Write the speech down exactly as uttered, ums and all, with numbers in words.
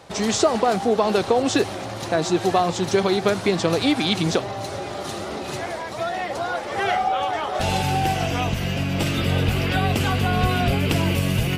局上半富邦的攻势，但是富邦是追回一分，变成了一比一平手。